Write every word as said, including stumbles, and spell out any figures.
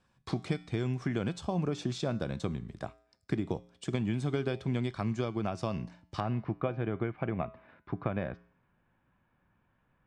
북핵 대응 훈련을 처음으로 실시한다는 점입니다. 그리고 최근 윤석열 대통령이 강조하고 나선 반국가 세력을 활용한 북한의